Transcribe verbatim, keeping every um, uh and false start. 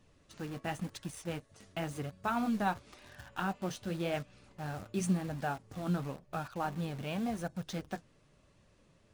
što je pesnički svet Ezre Pounda, a pošto je iznenada ponovo hladnije vreme, za početak